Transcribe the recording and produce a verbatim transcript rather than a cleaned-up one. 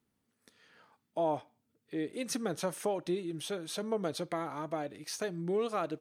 Og øh, indtil man så får det, jamen, så, så må man så bare arbejde ekstremt målrettet